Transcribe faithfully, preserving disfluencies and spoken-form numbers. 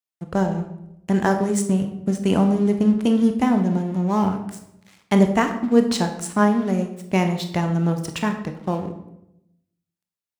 Above, an ugly snake was the only living thing he found among the logs, and a fat woodchuck's hind legs vanished down the most attractive hole.